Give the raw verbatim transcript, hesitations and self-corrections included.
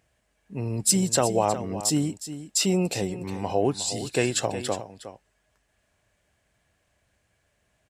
唔知就話唔知，千祈唔好自己創作